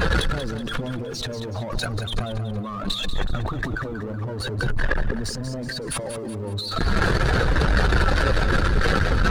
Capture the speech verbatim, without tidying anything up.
As present, one gets terribly hot and perspiring in the march, and quickly cold when halted, but the same makes up for all evils.